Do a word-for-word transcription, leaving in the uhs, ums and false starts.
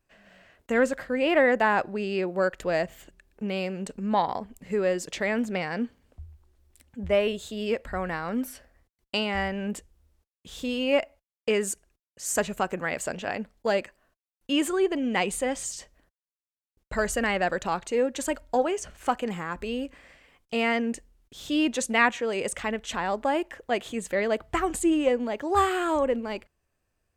There was a creator that we worked with named Mal, who is a trans man, they, he pronouns, and he is such a fucking ray of sunshine. Like, easily the nicest person I have ever talked to, just like always fucking happy. And he just naturally is kind of childlike. Like, he's very like bouncy and like loud and like